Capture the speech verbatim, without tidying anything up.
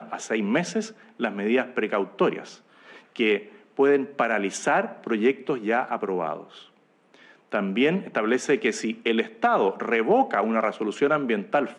a seis meses las medidas precautorias que pueden paralizar proyectos ya aprobados. También establece que si el Estado revoca una resolución ambiental